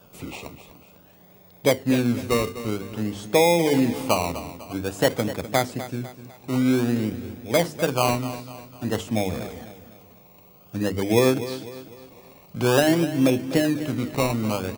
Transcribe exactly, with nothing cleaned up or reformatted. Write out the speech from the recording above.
That means that uh, to install any farm with a certain capacity, we will need less turbines and a small area. In other words, the land may tend to become uh,